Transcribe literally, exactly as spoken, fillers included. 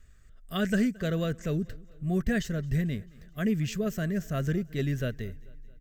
आजही करवा चौथ मोठ्या श्रद्धेने आणि विश्वासाने साजरी केली जाते.